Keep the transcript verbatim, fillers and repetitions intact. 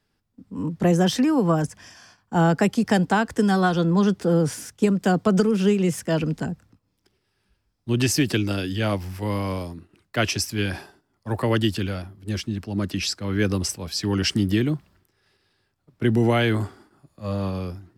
произошли у вас? Какие контакты налажены? Может, с кем-то подружились, скажем так? Ну, действительно, я в качестве руководителя внешнедипломатического ведомства всего лишь неделю пребываю.